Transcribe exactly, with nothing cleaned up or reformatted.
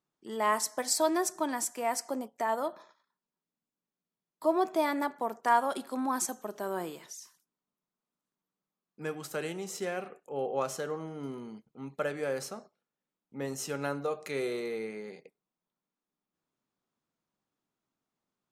las personas con las que has conectado, ¿cómo te han aportado y cómo has aportado a ellas? Me gustaría iniciar o, o hacer un, un previo a eso, mencionando que